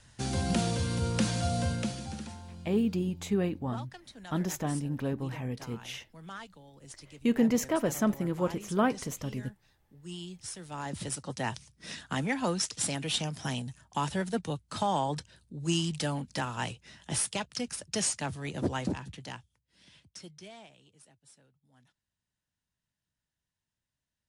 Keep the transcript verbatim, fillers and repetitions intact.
A D two eighty-one, Understanding Global Heritage. You can discover something of what it's like to study the We Survive Physical Death. I'm your host, Sandra Champlain, author of the book called We Don't Die, A Skeptic's Discovery of Life After Death. Today is episode one.